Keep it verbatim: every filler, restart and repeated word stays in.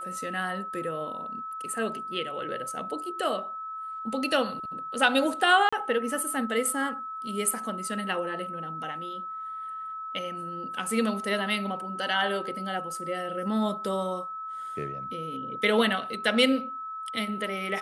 profesional, pero que es algo que quiero volver. O sea, un poquito, un poquito, o sea, me gustaba, pero quizás esa empresa y esas condiciones laborales no eran para mí. Eh, así que me gustaría también como apuntar a algo que tenga la posibilidad de remoto. Qué bien. Eh, pero bueno, eh, también entre la